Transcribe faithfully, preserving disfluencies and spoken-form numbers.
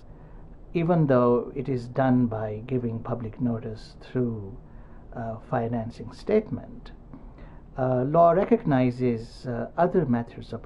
even though it is done by giving public notice through a financing statement, uh, law recognizes uh, other methods of